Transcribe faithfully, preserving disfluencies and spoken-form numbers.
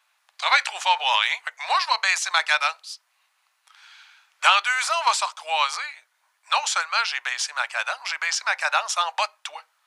Travaille trop fort pour rien. Moi, je vais baisser ma cadence. Dans deux ans, on va se recroiser. Non seulement j'ai baissé ma cadence, j'ai baissé ma cadence en bas de toi.